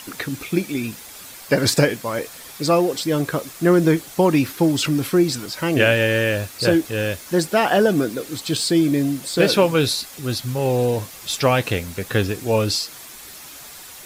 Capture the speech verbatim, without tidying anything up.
completely devastated by it is I watch the uncut, you know, when the body falls from the freezer that's hanging. Yeah, yeah, yeah. yeah so yeah, yeah. there's that element that was just seen in certain... This one was, was more striking because it was